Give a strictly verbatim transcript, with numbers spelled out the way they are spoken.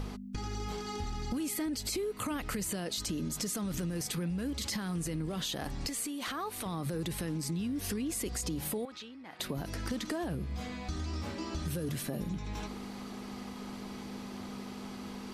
We sent two crack research teams to some of the most remote towns in Russia to see how far Vodafone's new three sixty four G network could go. Vodafone.